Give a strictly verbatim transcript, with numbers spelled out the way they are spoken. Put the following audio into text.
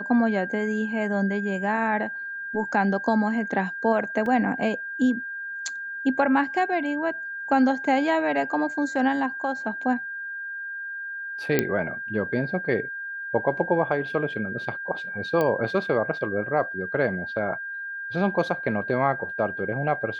como ya te dije, dónde llegar, buscando cómo es el transporte. Bueno, eh, y, y por más que averigüe, cuando esté allá veré cómo funcionan las cosas, pues. Sí, bueno, yo pienso que poco a poco vas a ir solucionando esas cosas. Eso, eso se va a resolver rápido, créeme. O sea, esas son cosas que no te van a costar. Tú eres una persona